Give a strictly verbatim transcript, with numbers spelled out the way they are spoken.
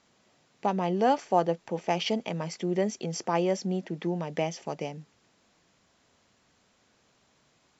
but my love for the profession and my students inspires me to do my best for them